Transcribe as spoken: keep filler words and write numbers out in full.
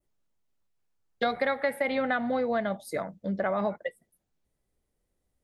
Yo creo que sería una muy buena opción, un trabajo presencial.